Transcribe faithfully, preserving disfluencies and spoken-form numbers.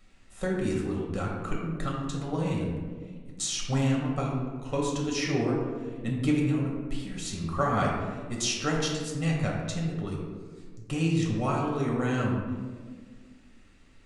thirtieth little duck couldn't come to the land. It swam about close to the shore, and giving out a piercing cry, it stretched its neck up timidly, gazed wildly around,